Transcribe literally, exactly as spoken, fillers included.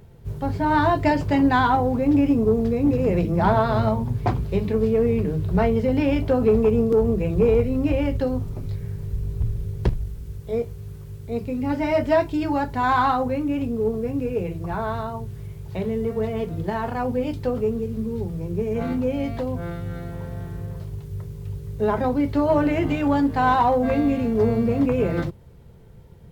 Pasakastenau, gengeringung, gengeringau. Entro violino, maizeleto, gengeringung, gengeringeto. E, e kingazeza kiwatau, gengeringung, gengeringau. Elele wedi la raubeto, gengeringung, gengeringeto. La raubeto le diwantau, gengeringung, gengeringeto.